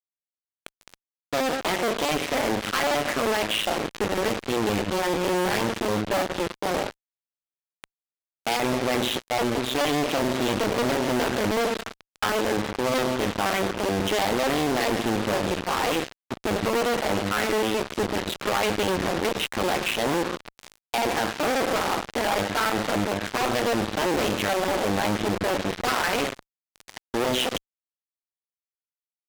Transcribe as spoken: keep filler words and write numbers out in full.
as a gift the entire collection to the Whitney Museum in nineteen thirty-four. And when she and Jane completed the mission of the Rhode Island World Design in January nineteen thirty-five, devoted entirely to describing the rich collection, and a photograph that I found from the Providence Sunday Journal in nineteen thirty-five, which